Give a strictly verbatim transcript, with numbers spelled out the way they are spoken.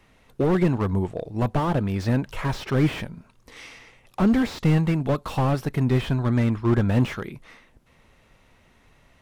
organ removal, lobotomies, and castration. Understanding what caused the condition remained rudimentary.